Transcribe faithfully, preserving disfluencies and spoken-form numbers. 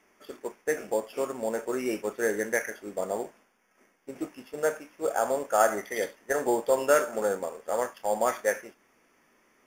প্রত্যেক বছর মনে করি এই বছর এজেন্ডা একটা ছবি বানাবো, কিন্তু কিছু না কিছু এমন কাজ এসে যাচ্ছে, যেমন গৌতমদার মনের মানুষ, আমার ছ মাস গেছে